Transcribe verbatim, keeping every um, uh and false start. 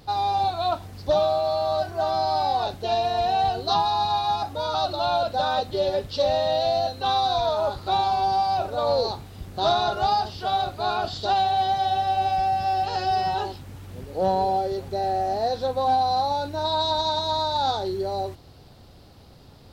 Породила молода дівчина, хоро, хорошого сина. Ой, де ж вона?